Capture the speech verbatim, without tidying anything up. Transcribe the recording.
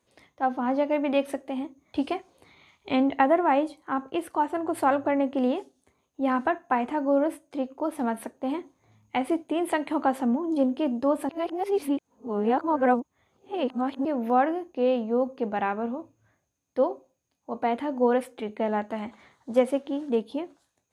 तो आप वहाँ जाकर भी देख सकते हैं, ठीक है। एंड अदरवाइज आप इस क्वेश्चन को सॉल्व करने के लिए यहाँ पर पाइथागोरस ट्रिक को समझ सकते हैं। ऐसी तीन संख्याओं का समूह जिनके दो संख्या के वर्ग के योग के बराबर हो तो वो पाइथागोरस ट्रिक कहलाता है। जैसे कि देखिए